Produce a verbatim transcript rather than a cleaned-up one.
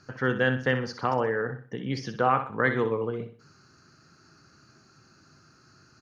after a then-famous collier that used to dock regularly.